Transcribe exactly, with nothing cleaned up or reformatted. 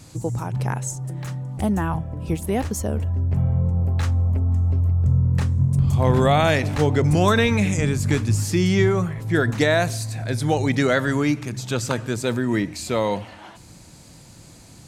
Google Podcasts. And now, here's the episode. All right. Well, good morning. It is good to see you. If you're a guest, it's what we do every week. It's just like this every week. So